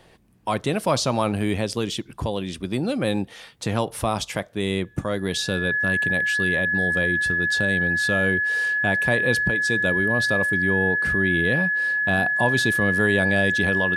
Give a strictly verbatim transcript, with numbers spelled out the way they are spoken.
identify someone who has leadership qualities within them and to help fast track their progress so that they can actually add more value to the team. And so, uh, Kate, as Pete said, though, we want to start off with your career. Uh, obviously, from a very young age, you had a lot of